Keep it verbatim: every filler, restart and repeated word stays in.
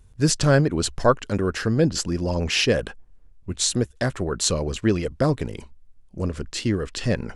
This time it was parked under a tremendously long shed, which Smith afterward saw was really a balcony, one of a tier of ten.